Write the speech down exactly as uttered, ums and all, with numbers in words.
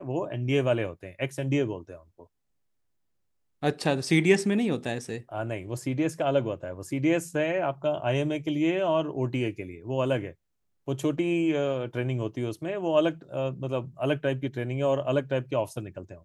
वो एनडीए वाले होते हैं, एक्स एनडीए बोलते हैं उनको। अच्छा, तो सीडीएस में नहीं होता है ऐसे? हाँ नहीं, वो सीडीएस का अलग होता है। वो सीडीएस है आपका आईएमए के लिए और ओटीए के लिए, वो अलग है। वो छोटी ट्रेनिंग होती है उसमें, वो अलग मतलब अलग टाइप की ट्रेनिंग है और अलग टाइप के ऑफिसर निकलते हैं।